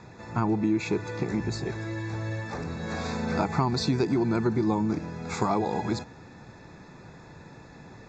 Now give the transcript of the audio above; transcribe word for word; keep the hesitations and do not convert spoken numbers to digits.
I will be your ship to carry you to safety. I promise you that you will never be lonely, for I will always be.